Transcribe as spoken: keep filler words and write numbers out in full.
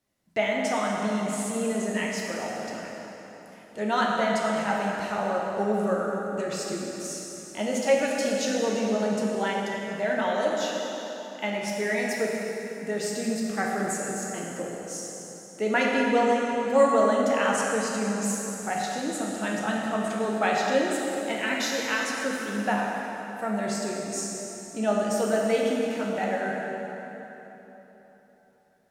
bent on being seen as an expert all the time. They're not bent on having power over their students. And this type of teacher will be willing to blend their knowledge and experience with their students' preferences and goals. They might be willing, more willing to ask their students questions, sometimes uncomfortable questions, and actually ask for feedback from their students, you know, so that they can become better